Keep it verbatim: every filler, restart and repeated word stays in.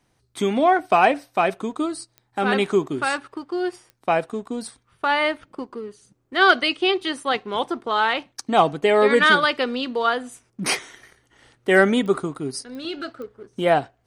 Two more? Five? Five cuckoos? How five, many cuckoos? Five cuckoos? Five cuckoos? Five cuckoos. No, they can't just, like, multiply. No, but they were They're original... not like amoebas. They're amoeba cuckoos. Amoeba cuckoos. Yeah.